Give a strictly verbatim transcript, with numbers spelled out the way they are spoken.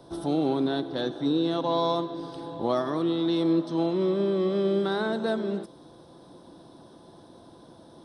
تخفون كثيرا وعلمتم ما لم